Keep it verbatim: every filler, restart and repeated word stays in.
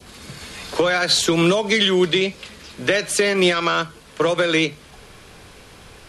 koja su mnogi ljudi decenijama proveli